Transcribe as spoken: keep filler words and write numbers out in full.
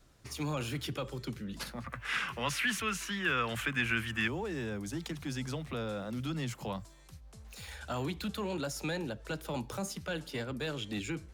Effectivement, un jeu qui n'est pas pour tout public. En Suisse aussi, on fait des jeux vidéo et vous avez quelques exemples à nous donner, je crois. Alors oui, tout au long de la semaine, la plateforme principale qui héberge des jeux